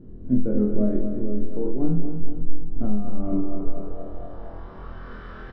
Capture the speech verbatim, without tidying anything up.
instead of like a short one. Uh,